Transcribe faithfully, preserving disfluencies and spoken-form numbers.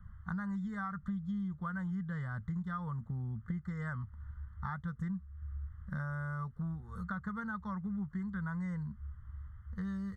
anang yi R P G ku anang yi da ya tinjawon ku P K M atatin uh, ku ka kebena kor ku buping tenangen eh